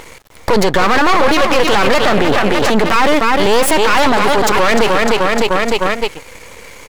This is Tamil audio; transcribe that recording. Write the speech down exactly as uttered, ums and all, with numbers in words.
கொஞ்சம் கவனமா முடி வெட்டி இருக்கலாம்ல தம்பி. இங்க பாரு லேசா காயமாகி போச்சு குழந்தை குழந்தை குழந்தை குழந்தை குழந்தைக்கு.